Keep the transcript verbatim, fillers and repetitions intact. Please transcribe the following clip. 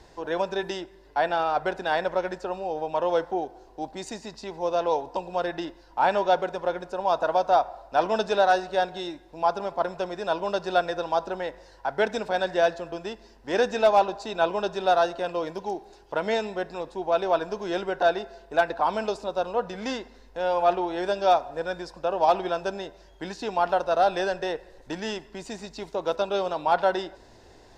రేవంత్ రెడ్డి ఆయన అభ్యర్థిని ఆయన ప్రకటించడము, మరోవైపు పిసిసి చీఫ్ హోదాలో ఉత్తమ్ కుమార్ రెడ్డి ఆయన ఒక అభ్యర్థిని ప్రకటించడము, ఆ తర్వాత నల్గొండ జిల్లా రాజకీయానికి మాత్రమే పరిమితం ఇది. నల్గొండ జిల్లా నేతలు మాత్రమే అభ్యర్థిని ఫైనల్ చేయాల్సి ఉంటుంది. వేరే జిల్లా వాళ్ళు వచ్చి నల్గొండ జిల్లా రాజకీయంలో ఎందుకు ప్రమేయం పెట్టిన చూపాలి, వాళ్ళు ఎందుకు ఏలు పెట్టాలి, ఇలాంటి కామెంట్లు వస్తున్న తరంలో ఢిల్లీ వాళ్ళు ఏ విధంగా నిర్ణయం తీసుకుంటారు, వాళ్ళు వీళ్ళందరినీ పిలిచి మాట్లాడతారా, లేదంటే ఢిల్లీ పిసిసి చీఫ్తో గతంలో ఏమైనా మాట్లాడి